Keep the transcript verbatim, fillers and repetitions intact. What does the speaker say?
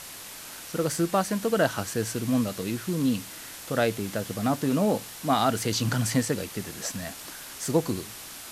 それが数パーセントぐらい発生するもんだというふうに捉えていただければなというのを、まあ、ある精神科の先生が言っててですね、すごく